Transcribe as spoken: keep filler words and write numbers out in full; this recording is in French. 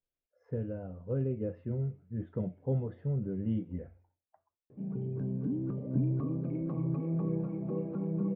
C'est la relégation jusqu'en Promotion de Ligue.